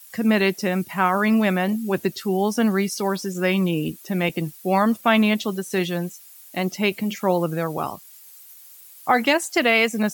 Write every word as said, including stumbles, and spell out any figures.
committed to empowering women with the tools and resources they need to make informed financial decisions and take control of their wealth. Our guest today is an